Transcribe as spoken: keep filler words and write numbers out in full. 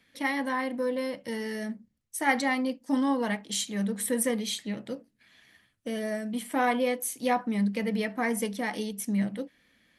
Hikâye dair böyle e, sadece hani konu olarak işliyorduk, sözel işliyorduk. E, bir faaliyet yapmıyorduk ya da bir yapay zeka eğitmiyorduk.